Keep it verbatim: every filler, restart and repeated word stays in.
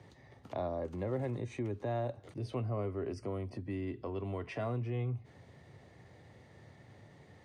Uh, I've never had an issue with that. This one, however, is going to be a little more challenging.